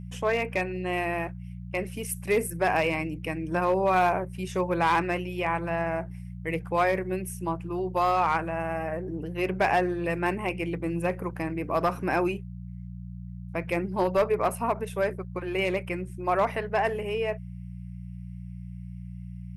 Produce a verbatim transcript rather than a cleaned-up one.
شوية كان كان في ستريس بقى، يعني كان اللي هو في شغل عملي على requirements مطلوبة، على غير بقى المنهج اللي بنذاكره كان بيبقى ضخم قوي. فكان الموضوع بيبقى صعب شوية في الكلية، لكن في مراحل بقى اللي هي